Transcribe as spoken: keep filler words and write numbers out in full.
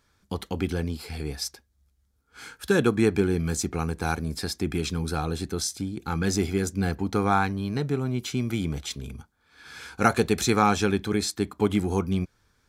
od obydlených hvězd. V té době byly meziplanetární cesty běžnou záležitostí a mezihvězdné putování nebylo ničím výjimečným. Rakety přivážely turisty k podivuhodným